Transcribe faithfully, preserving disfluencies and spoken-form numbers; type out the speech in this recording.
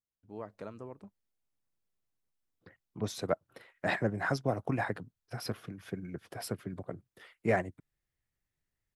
اسبوع الكلام ده برضه؟ بص بقى، احنا بنحاسبه على كل حاجه بتحصل في ال- في ال- بتحصل في المكالمه. يعني